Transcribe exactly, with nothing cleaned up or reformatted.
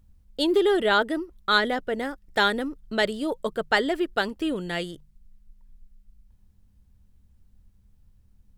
ఇందులో రాగం, ఆలాపన, తానం మరియు ఒక పల్లవి పంక్తి ఉన్నాయి.